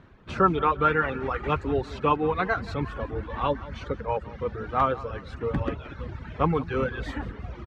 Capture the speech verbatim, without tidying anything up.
trimmed it up better and like left a little stubble, and I got some stubble, but I just took it off with clippers. I was like, screw it, like if I'm gonna do it, just